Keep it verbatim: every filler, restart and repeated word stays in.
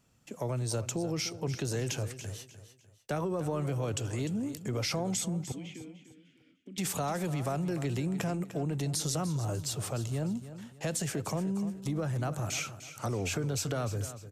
organisatorisch und gesellschaftlich. Darüber wollen wir heute reden, über Chancen und die Frage, wie Wandel gelingen kann, ohne den Zusammenhalt zu verlieren. Herzlich willkommen, lieber Herr Nappasch. Hallo. Schön, dass du da bist.